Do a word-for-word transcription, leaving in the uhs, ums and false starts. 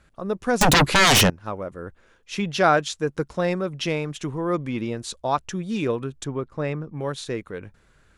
On the present occasion, however, she judged that the claim of James to her obedience ought to yield to a claim more sacred.